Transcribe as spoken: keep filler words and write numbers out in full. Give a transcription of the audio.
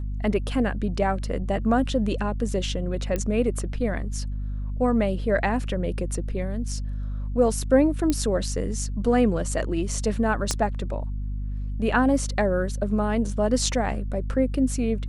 and it cannot be doubted that much of the opposition which has made its appearance, or may hereafter make its appearance, will spring from sources, blameless at least, if not respectable, the honest errors of minds led astray by preconceived